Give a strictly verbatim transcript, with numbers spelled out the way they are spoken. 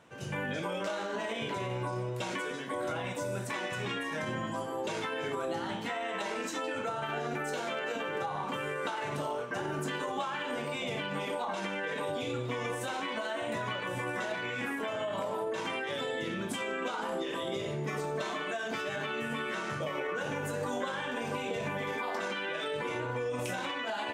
Remember a lady, got to be crying to my twenty-two. When I can't age to run to the bar, I thought that took a while to give me one. Yeah, you put something I never had before. Yeah, you took one, yeah, you took one, the jam. But that took a while to give me one. Yeah, you put something I